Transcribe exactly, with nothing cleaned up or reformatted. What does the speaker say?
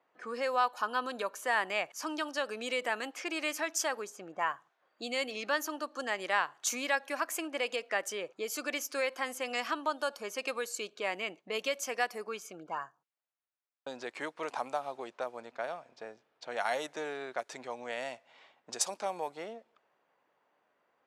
교회와 광화문 역사 안에 성경적 의미를 담은 트리를 설치하고 있습니다. 이는 일반 성도뿐 아니라 주일학교 학생들에게까지 예수 그리스도의 탄생을 한 번 더 되새겨볼 수 있게 하는 매개체가 되고 있습니다. 이제 교육부를 담당하고 있다 보니까요. 이제 저희 아이들 같은 경우에 이제 성탄목이